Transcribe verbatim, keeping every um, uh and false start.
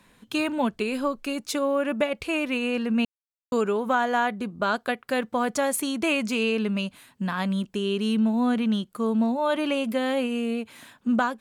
के मोटे होके चोर बैठे रेल में, चोरों वाला डिब्बा कटकर पहुंचा सीधे जेल में। नानी तेरी मोरनी को मोर ले गए, बाकी